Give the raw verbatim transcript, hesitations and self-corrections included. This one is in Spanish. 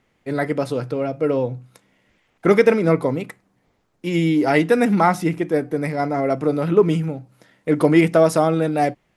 en la que pasó esto, ¿verdad? Pero creo que terminó el cómic. Y ahí tenés más si es que te, tenés ganas ahora, pero no es lo mismo. El cómic está basado en la